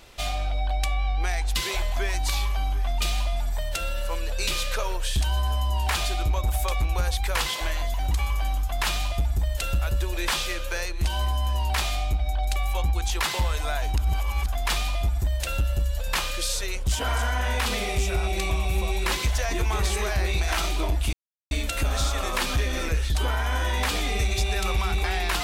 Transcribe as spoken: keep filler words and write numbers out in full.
Max B, bitch. From the East Coast to the motherfucking West Coast, man. I do this shit, baby. Fuck with your boy, like. Cause see, try me. Nigga jacking my swag, man. I'm gon' keep coming. This shit is ridiculous. Niggas stealing my ass.